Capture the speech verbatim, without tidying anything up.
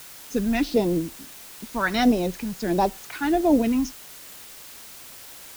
submission for an Emmy is concerned, that's kind of a winning